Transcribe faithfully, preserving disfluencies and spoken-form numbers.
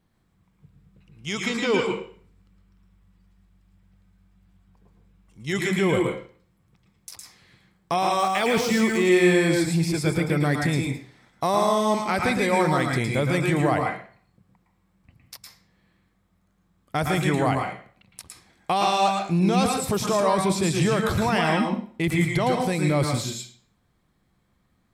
You, you can, can do it. it. You, you can, can do, do it. it. Uh, L S U is, he says, I think they're nineteenth. Um, I think they are nineteenth. I think you're right. I think you're right. Uh, Nuss, for start, also says, you're a clown if you don't think Nuss is